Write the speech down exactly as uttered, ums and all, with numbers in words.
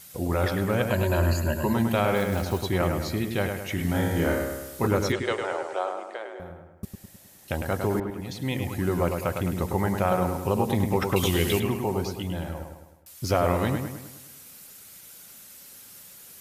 Urážlivé a nenávistné komentáre na sociálnych sieťach či v médiách. Podľa cirkevného právnika ten katolík nesmie uchyľovať k takýmto komentárom, lebo tým poškodzuje dobrú povesť iného. Zároveň